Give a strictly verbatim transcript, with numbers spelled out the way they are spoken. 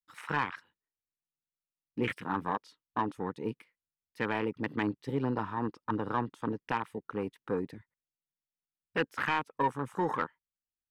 vragen. Ligt eraan wat, antwoord ik, terwijl ik met mijn trillende hand aan de rand van het tafelkleed peuter. Het gaat over vroeger.